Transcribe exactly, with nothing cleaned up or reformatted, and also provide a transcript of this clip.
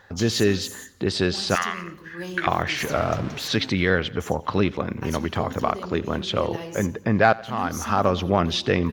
This is this is um, gosh, um, sixty years before Cleveland. You know, we talked about Cleveland. So, and and that time, how does one stay